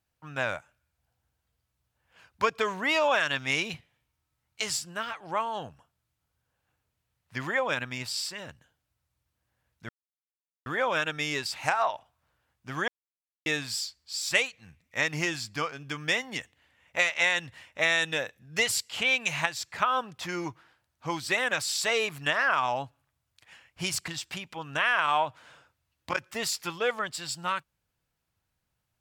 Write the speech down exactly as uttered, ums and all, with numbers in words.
from there. But the real enemy is not Rome. The real enemy is sin. The real enemy is hell. The real enemy is Satan and his do- dominion. And, and, and uh, this king has come to, Hosanna, save now. He's his people now. But this deliverance is not